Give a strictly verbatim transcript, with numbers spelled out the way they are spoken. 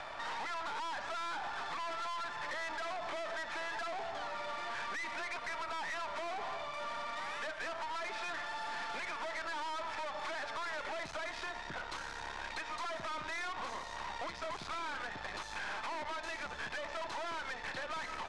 We on the outside, blowing on this Nintendo, Club Nintendo. These niggas giving out info. That's information. Niggas working their house for a flat screen and PlayStation. This is life I'm near. We so slimy. All my niggas, they so grimy. They like